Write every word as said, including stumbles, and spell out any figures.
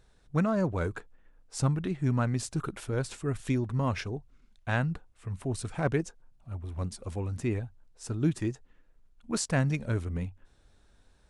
When I awoke, somebody whom I mistook at first for a field marshal, and, from force of habit, I was once a volunteer, saluted, was standing over me.